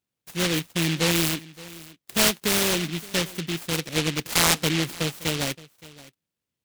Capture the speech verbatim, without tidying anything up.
really flamboyant character, and he's supposed to be sort of over the top, and you're supposed to like